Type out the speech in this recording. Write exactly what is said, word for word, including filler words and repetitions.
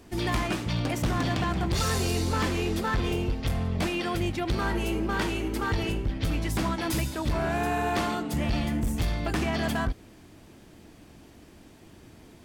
It's not about the money, money, money. We don't need your money, money, money. We just wanna make the world dance. Forget about